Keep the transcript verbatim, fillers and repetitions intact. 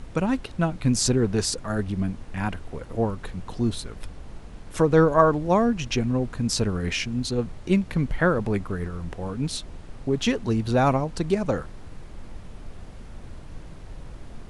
But I cannot consider this argument adequate or conclusive, for there are large general considerations of incomparably greater importance, which it leaves out altogether.